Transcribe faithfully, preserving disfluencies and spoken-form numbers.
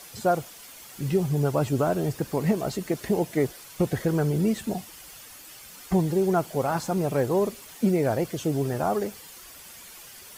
Dios no me va a ayudar en este problema, así que tengo que protegerme a mí mismo. Pondré una coraza a mi alrededor y negaré que soy vulnerable.